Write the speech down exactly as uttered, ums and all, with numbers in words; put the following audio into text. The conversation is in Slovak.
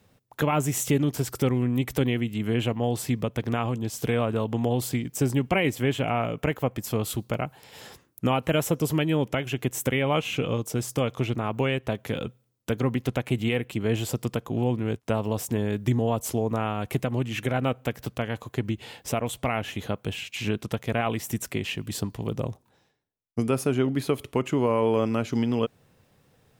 kvázi stenu, cez ktorú nikto nevidí, vieš, a mohol si iba tak náhodne strieľať, alebo mohol si cez ňu prejsť, vieš, a prekvapiť svojho supera. No a teraz sa to zmenilo tak, že keď strieľaš cez to akože náboje, tak, tak robí to také dierky, vieš, že sa to tak uvoľňuje, tá vlastne dymová clona. Keď tam hodíš granát, tak to tak ako keby sa rozpráši, chápeš? Čiže je to také realistickejšie, by som povedal. Zdá sa, že Ubisoft počúval našu minulé